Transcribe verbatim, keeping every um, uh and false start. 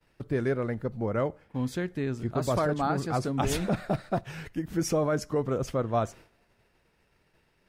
Hoteleira lá em Campo Mourão. Com certeza. Ficou as farmácias as, também. O que, que o pessoal mais compra nas farmácias?